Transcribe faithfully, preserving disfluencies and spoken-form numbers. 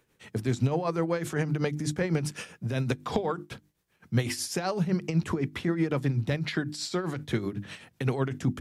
If there's no other way for him to make these payments, then the court may sell him into a period of indentured servitude in order to